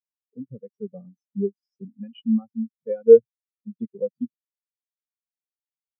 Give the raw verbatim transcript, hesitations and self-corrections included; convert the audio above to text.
unverwechselbaren Stils sind Menschenmassen, Pferde und dekorativ